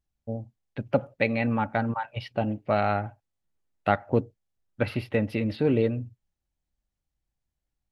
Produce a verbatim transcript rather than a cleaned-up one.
Oh, tetap pengen makan manis tanpa takut resistensi insulin.